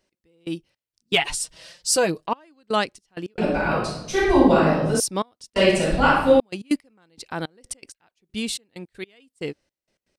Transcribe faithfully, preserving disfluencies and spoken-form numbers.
be yes. So I would like to tell you about Triple Whale, the smart data platform where you can manage analytics, attribution and creative